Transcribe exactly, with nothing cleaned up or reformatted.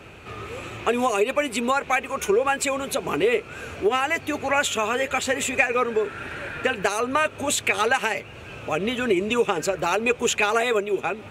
अनि उहाँ अहिले पनि जिम्मेवार पार्टीको ठुलो मान्छे हुनुहुन्छ भने उहाँले त्यो कुरा सहजै कसरी स्वीकार गर्नुभयो? त्यसले दालमा कुछ काला है भन्ने जुन हिन्दी उखान छ, दाल में कुछ काला है भन्ने उखान